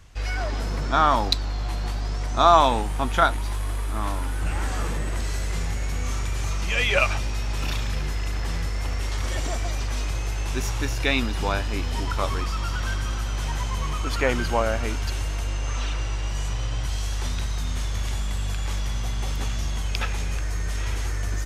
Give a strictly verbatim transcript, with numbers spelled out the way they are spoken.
Ow. Oh, I'm trapped. Oh. Yeah, yeah. This this game is why I hate all kart races. This game is why I hate.